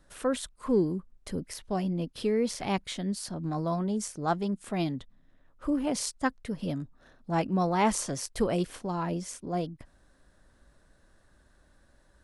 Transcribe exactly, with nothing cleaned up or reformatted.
first clue to explain the curious actions of Maloney's loving friend, who has stuck to him like molasses to a fly's leg.